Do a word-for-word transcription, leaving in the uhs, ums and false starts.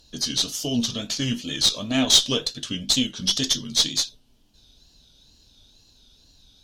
It is that Thornton and Cleveleys are now split between two constituencies.